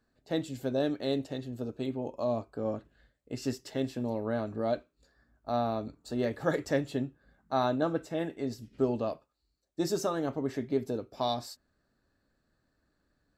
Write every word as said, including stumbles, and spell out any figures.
Tension for them and tension for the people. Oh, God. It's just tension all around, right? Um, so, yeah, great tension. Uh, number ten is build-up. This is something I probably should give to the past